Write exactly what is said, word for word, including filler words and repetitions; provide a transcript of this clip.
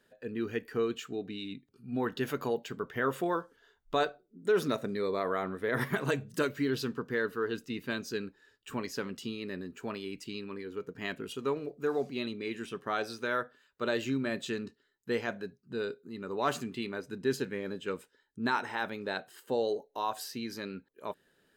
a new head coach will be more difficult to prepare for. But there's nothing new about Ron Rivera. Like Doug Peterson prepared for his defense in twenty seventeen and in twenty eighteen when he was with the Panthers. So there won't be any major surprises there. But as you mentioned, they have the, the you know, the Washington team has the disadvantage of not having that full off season of